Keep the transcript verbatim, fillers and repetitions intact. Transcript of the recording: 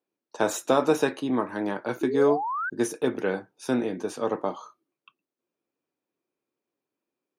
Tá stadas aici mar theanga oifigiúil agus oibre san Aontas Eorpach.